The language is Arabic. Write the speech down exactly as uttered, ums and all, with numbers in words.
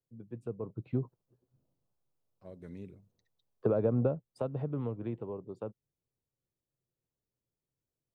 بيتزا باربيكيو اه جميلة. تبقى جامده. ساعات بحب المارجريتا برضه ساعات.